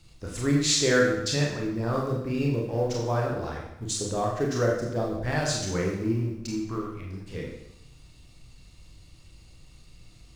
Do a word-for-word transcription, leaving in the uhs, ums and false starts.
The three stared intently down the beam of ultraviolet light, which the doctor directed down the passageway leading deeper into the cave.